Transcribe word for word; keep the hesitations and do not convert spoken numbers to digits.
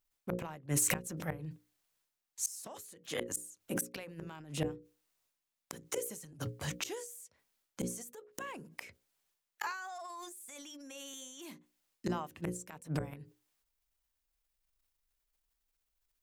replied Miss Scatterbrain. Sausages, exclaimed the manager. But this isn't the butcher's. This is the bank. Oh, silly me, laughed Miss Scatterbrain.